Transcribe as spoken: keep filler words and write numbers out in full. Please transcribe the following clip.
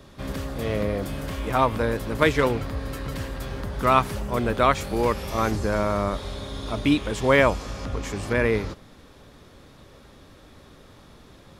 Uh, you have the, the visual graph on the dashboard and uh, a beep as well, which was very